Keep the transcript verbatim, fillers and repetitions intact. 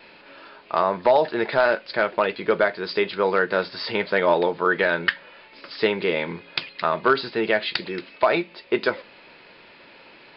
Um, Vault, and it kind of, it's kind of funny, if you go back to the stage builder, it does the same thing all over again, same game. Uh, versus, then you actually can do Fight. It def